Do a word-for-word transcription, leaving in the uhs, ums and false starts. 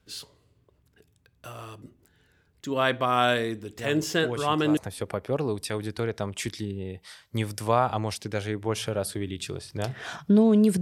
Do I buy the ten cent ramen? Очень классно все поперло. У тебя аудитория там чуть ли не в два, а может и даже и больше раз увеличилась, да? Ну, не в